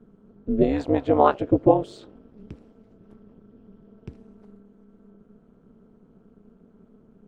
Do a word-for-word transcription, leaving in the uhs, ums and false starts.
these medium electrical posts.